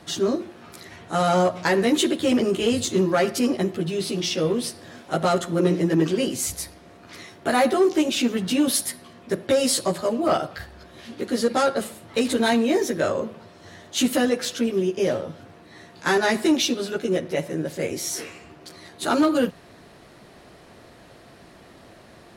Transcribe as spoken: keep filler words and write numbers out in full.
Uh, and then she became engaged in writing and producing shows about women in the Middle East. But I don't think she reduced the pace of her work, because about a, eight or nine years ago, she fell extremely ill. And I think she was looking at death in the face. So I'm not going to